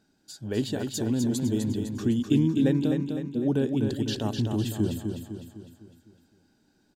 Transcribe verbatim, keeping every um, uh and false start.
Welche Aktionen müssen wir in den Pre-In-Ländern oder in Drittstaaten durchführen?